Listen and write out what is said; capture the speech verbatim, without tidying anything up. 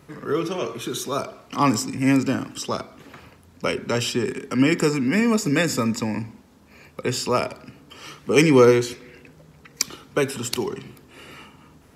Real talk, it should slap. Honestly, hands down, slap. Like, that shit. I mean, because it maybe must have meant something to him. But it slapped. But anyways, back to the story.